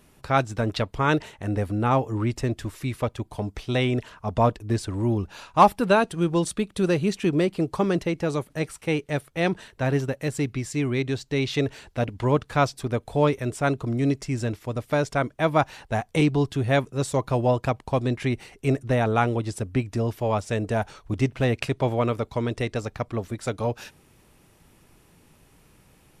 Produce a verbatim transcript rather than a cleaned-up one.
cards than Japan, and they've now written to FIFA to complain about this rule. After that, we will speak to the history-making commentators of X K F M, that is the S A B C radio station that broadcasts to the Khoi and San communities, and for the first time ever, they're able to have the Soccer World Cup commentary in their language. It's a big deal for us, and uh, we did play a clip of one of the commentators a couple of weeks ago.